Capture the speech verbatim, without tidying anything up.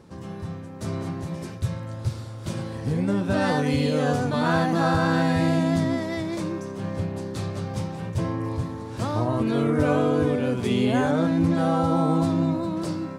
In the valley of my mind, on the road of the unknown,